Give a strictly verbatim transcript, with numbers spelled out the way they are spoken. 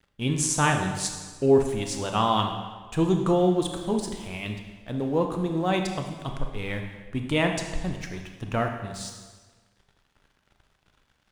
In silence, Orpheus led on, till the goal was close at hand and the welcoming light of the upper air began to penetrate the darkness.